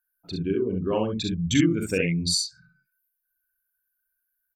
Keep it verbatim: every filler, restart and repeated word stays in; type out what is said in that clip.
to do and growing to do the things